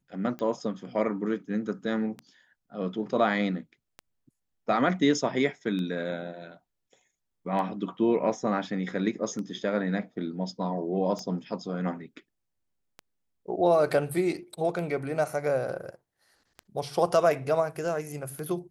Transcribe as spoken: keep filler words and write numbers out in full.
اما انت اصلا في حوار البروجكت اللي انت بتعمله او تقول طلع عينك، انت عملت ايه صحيح في ال- مع الدكتور اصلا عشان يخليك اصلا تشتغل هناك في المصنع وهو اصلا مش حاطط عينه عليك؟ هو كان في هو كان جايب لنا حاجة، مشروع تبع الجامعة كده عايز ينفذه.